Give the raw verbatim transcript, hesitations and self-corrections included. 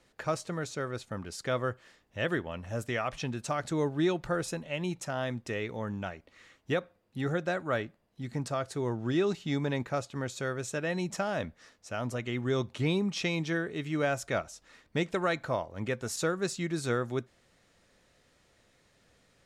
customer service from Discover. Everyone has the option to talk to a real person anytime, day or night. Yep, you heard that right. You can talk to a real human in customer service at any time. Sounds like a real game changer if you ask us. Make the right call and get the service you deserve with